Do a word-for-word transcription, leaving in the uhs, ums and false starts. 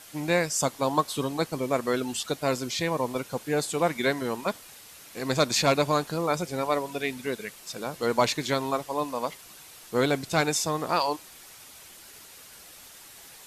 de saklanmak zorunda kalıyorlar. Böyle muska tarzı bir şey var. Onları kapıya asıyorlar, giremiyor onlar. E, mesela dışarıda falan kalırlarsa canavar bunları indiriyor direkt mesela. Böyle başka canlılar falan da var. Böyle bir tanesi sana... Ha, on...